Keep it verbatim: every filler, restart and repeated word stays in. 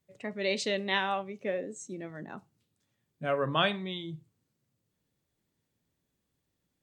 trepidation now because you never know. Now remind me,